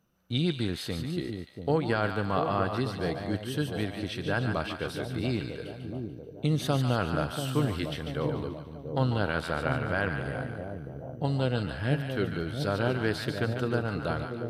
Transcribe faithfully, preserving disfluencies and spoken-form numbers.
İyi bilsin ki, o yardıma aciz ve güçsüz bir kişiden başkası değildir. İnsanlarla sulh içinde olup, onlara zarar vermeyen, onların her türlü zarar ve sıkıntılarından